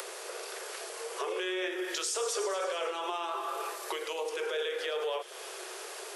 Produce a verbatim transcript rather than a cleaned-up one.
हमने जो सबसे बड़ा कारनामा कोई दो हफ्ते पहले किया वो